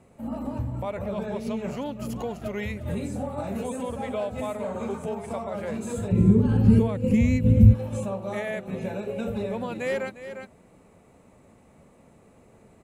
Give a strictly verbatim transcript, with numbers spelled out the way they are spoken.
para que nós possamos juntos construir um futuro melhor para o povo itapajense. Estou aqui é, de uma maneira